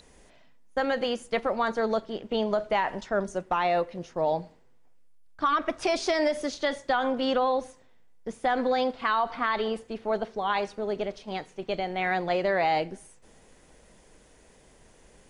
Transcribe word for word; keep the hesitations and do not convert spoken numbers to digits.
Some of these different ones are looking, being looked at in terms of biocontrol. Competition, this is just dung beetles dissembling cow patties before the flies really get a chance to get in there and lay their eggs.